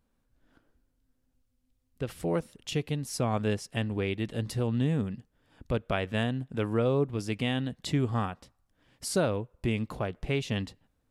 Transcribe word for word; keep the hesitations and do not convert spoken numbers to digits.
The fourth chicken saw this and waited until noon, but by then the road was again too hot. So, being quite patient,